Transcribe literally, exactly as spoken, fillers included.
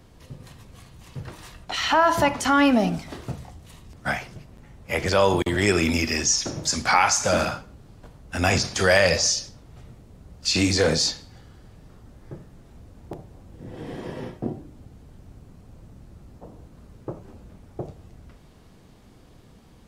Perfect timing. Right. Yeah, because all we really need is some pasta, a nice dress. Jesus.